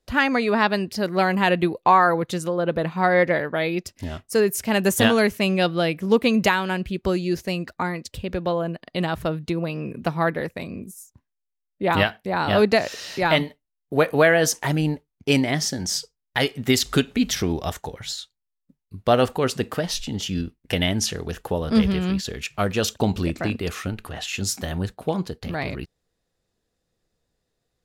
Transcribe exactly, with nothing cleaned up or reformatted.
time where you having to learn how to do R, which is a little bit harder, right? Yeah. So it's kind of the similar yeah. thing of like looking down on people you think aren't capable en- enough of doing the harder things. Yeah. Yeah. Yeah. Yeah. Oh, de- yeah. And wh- whereas, I mean, in essence, I, this could be true, of course. But of course, the questions you can answer with qualitative mm-hmm. research are just completely different. different questions than with quantitative right. research.